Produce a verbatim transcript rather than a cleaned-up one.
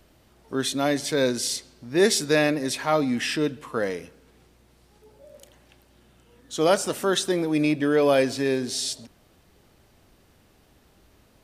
Verse nine says, "This then is how you should pray." So that's the first thing that we need to realize is